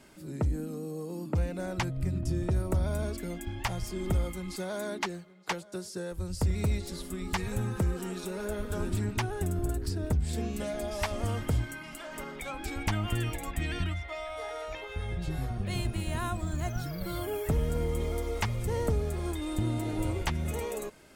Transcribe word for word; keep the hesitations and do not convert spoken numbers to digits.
for you. When I look into your eyes, girl, I see love inside you. Cross the seven seas just for you, you deserve it. Don't you know you're exceptional? Don't you know you were beautiful? Baby, I will let you go.